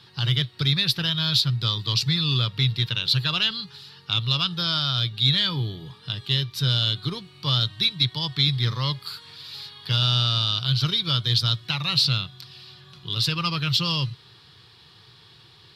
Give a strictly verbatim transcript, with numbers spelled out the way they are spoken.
en aquest primer estrenes del dos mil vint-i-tres. Acabarem amb la banda Guineu, aquest grup d'indie pop i indie rock que ens arriba des de Terrassa. La seva nova cançó